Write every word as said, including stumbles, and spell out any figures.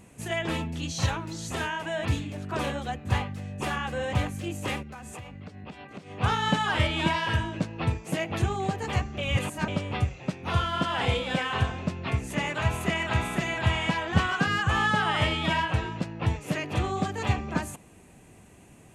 Celui qui change, ça veut dire qu'on le retrait, ça veut dire ce qui s'est passé. Oh yeah, c'est tout à fait ça. Oh yeah, c'est vrai, c'est vrai, c'est vrai. Alors oh yeah, c'est tout à fait passé.